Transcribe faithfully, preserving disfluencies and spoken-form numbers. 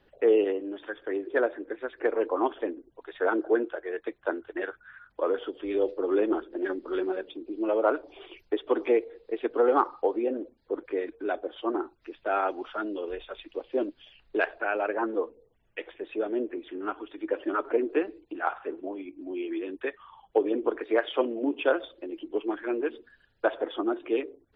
Eh, en nuestra experiencia, las empresas que reconocen o que se dan cuenta, que detectan tener o haber sufrido problemas, tener un problema de absentismo laboral, es porque ese problema, o bien porque la persona que está abusando de esa situación la está alargando excesivamente y sin una justificación aparente y la hace muy, muy evidente, o bien porque si ya son muchas, en equipos más grandes, las personas que